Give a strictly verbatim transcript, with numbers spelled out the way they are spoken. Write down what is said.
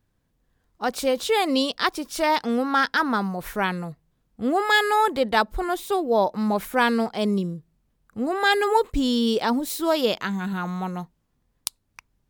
Ɔkyerɛkyerɛni akyekyɛ nwoma ama mmɔfra no. Nwoma no deda pono so wɔ mmɔfra no anim. Nwoma no mu pii ahosuo yɛ ahahanmono.